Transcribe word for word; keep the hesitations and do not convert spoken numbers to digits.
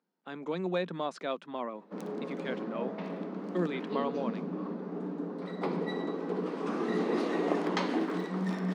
I'm going away to Moscow tomorrow, if you care to know. Early tomorrow morning.